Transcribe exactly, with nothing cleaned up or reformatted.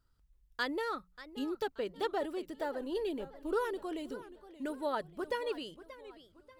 అన్నా, ఇంత పెద్ద బరువెత్తుతావని నేనెప్పుడూ అనుకోలేదు. నువ్వో అద్భుతానివి!